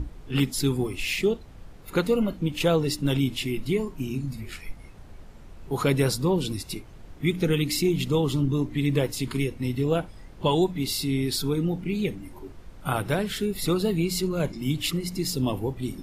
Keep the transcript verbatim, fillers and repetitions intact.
лицевой счет, в котором отмечалось наличие дел и их движение. Уходя с должности, Виктор Алексеевич должен был передать секретные дела по описи своему преемнику, а дальше все зависело от личности самого преемника.